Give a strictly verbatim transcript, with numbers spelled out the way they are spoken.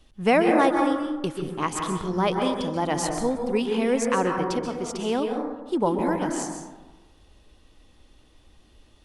Very likely, if we ask him politely to let us pull three hairs out of the tip of his tail, he won't hurt us.